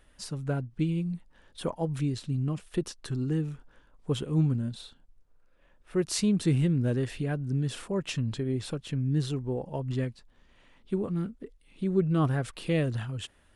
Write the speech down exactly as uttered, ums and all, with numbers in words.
of that being, so obviously not fit to live, was ominous, for it seemed to him that if he had the misfortune to be such a miserable object, he would not, he would not have cared how